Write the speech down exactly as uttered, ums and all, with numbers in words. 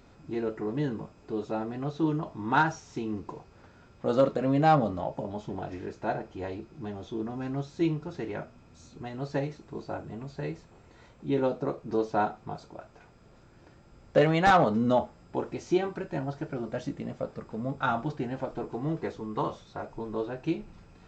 Y el otro lo mismo, dos a menos uno más cinco. Profesor, terminamos. No, podemos sumar y restar. Aquí hay menos uno menos cinco, sería menos seis, dos a menos seis. Y el otro dos a más cuatro. ¿Terminamos? No, porque siempre tenemos que preguntar si tiene factor común. Ambos tienen factor común, que es un dos. Saco un dos aquí